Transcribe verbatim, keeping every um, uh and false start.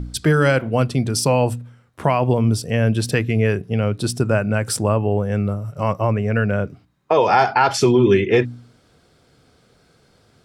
spirit, wanting to solve problems, and just taking it, you know, just to that next level in uh, on, on the internet. Oh, absolutely. It